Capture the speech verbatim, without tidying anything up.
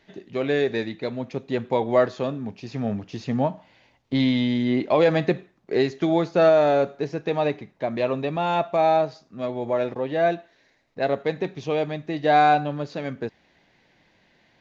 Yo le dediqué mucho tiempo a Warzone, muchísimo, muchísimo. Y obviamente estuvo esta, este tema de que cambiaron de mapas, nuevo Battle Royale. De repente, pues obviamente ya no me se me empezó